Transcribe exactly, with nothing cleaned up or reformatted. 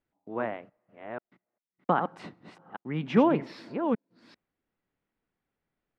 way. But rejoice.